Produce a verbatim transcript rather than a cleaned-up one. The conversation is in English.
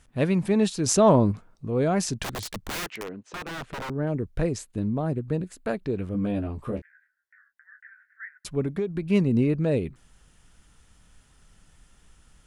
Having finished his song, Loaysa took his departure and set off at a rounder pace than might have been expected of a man on crutches. What a good beginning he had made.